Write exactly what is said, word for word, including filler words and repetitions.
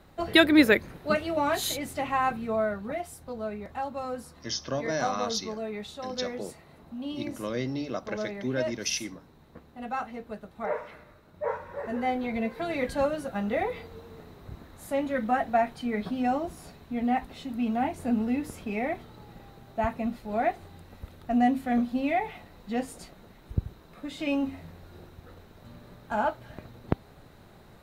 Yoga music. What you want is to have your wrists below your elbows, your elbows below your shoulders, knees below your hips, and about hip width apart. And then you're going to curl your toes under, send your butt back to your heels. Your neck should be nice and loose here, back and forth. And then from here, just pushing up